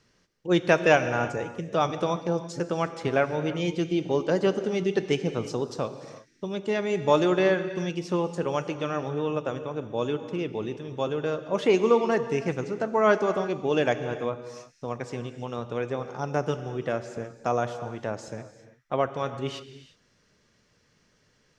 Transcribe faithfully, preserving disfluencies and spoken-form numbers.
ওইটাতে আর না যাই, কিন্তু আমি তোমাকে হচ্ছে তোমার থ্রিলার মুভি নিয়ে যদি বলতে হয়, যেহেতু তুমি এই দুইটা দেখে ফেলছো বুঝছো, তোমাকে আমি বলিউডের, তুমি কিছু হচ্ছে রোমান্টিক জনার মুভি বললো, তো আমি তোমাকে বলিউড থেকেই বলি। তুমি বলিউডে অবশ্যই এগুলো মনে হয় দেখে ফেলছো, তারপর হয়তো তোমাকে বলে রাখি, হয়তো তোমার কাছে ইউনিক মনে হতে পারে। যেমন আন্ধাধুন মুভিটা আছে, তালাশ মুভিটা আছে, আবার তোমার দৃশ্য